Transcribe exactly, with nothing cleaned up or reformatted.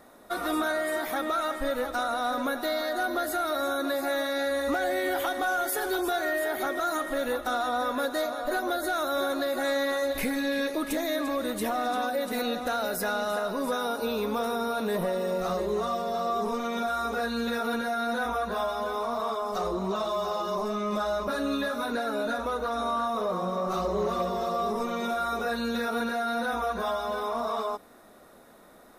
मरहबा फिर आमदे रमजान है, मरहबा सद मरहबा फिर आमदे रमजान है। खिल उठे मुरझाए दिल ताजा हुआ ईमान है। अल्लाहुम्मा बल्लिगना रमज़ान, अल्लाहुम्मा बल्लिगना रमज़ान, अल्लाहुम्मा बल्लिगना रमज़ान।